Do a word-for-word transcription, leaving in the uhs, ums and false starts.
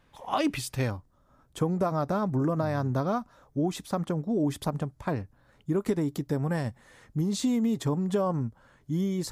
거의 비슷해요. 정당하다, 물러나야 한다가 오십삼 점 구, 오십삼 점 팔 이렇게 돼 있기 때문에 민심이 점점 이